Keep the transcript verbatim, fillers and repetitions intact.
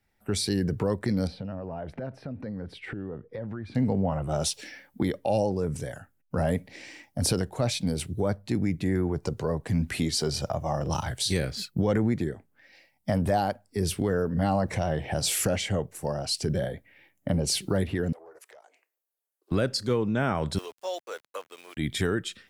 the brokenness in our lives, that's something that's true of every single one of us. We all live there, right? And so the question is, what do we do with the broken pieces of our lives? Yes. What do we do? And that is where Malachi has fresh hope for us today. And it's right here in the Word of God. Let's go now to the pulpit of the Moody Church